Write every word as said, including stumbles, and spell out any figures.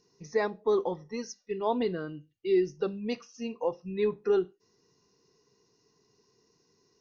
Example of this phenomenon is the mixing of neutral